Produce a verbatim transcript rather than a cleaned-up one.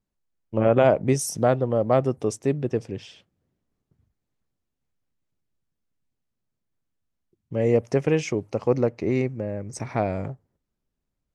ما لا، بيس بعد ما بعد التسطيب بتفرش. ما هي بتفرش وبتاخد لك ايه م- مساحة